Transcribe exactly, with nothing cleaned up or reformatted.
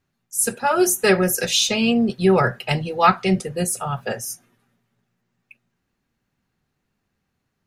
Suppose there was a Shane York and he walked into this office.